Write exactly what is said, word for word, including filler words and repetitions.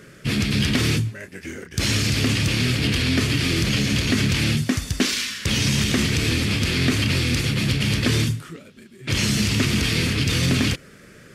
Magnitude. Cry, baby.